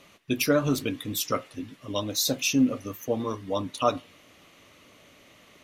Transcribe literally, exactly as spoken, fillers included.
The trail has been constructed along a section of the former Wonthaggi.